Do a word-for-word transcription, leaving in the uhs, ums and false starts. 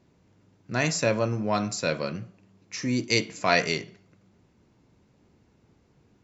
nine seven one seven three eight five eight